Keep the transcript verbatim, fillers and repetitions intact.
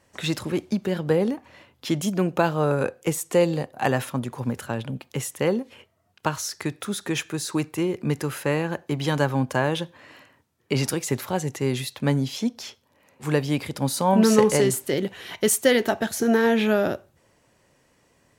que j'ai trouvée hyper belle, qui est dite donc par euh, Estelle à la fin du court-métrage. Donc Estelle, parce que tout ce que je peux souhaiter m'est offert et bien davantage. Et j'ai trouvé que cette phrase était juste magnifique. Vous l'aviez écrite ensemble? Non, c'est non, c'est elle. Estelle. Estelle est un personnage euh,